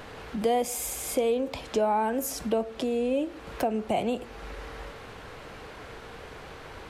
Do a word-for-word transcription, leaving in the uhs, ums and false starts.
the Saint John's Dockyard Company.